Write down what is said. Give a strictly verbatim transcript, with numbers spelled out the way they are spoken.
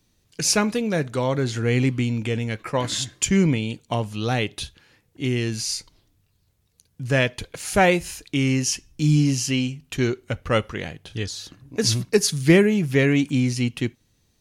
Something that God has really been getting across to me of late is that faith is easy to appropriate. Yes. It's mm-hmm. it's very, very easy to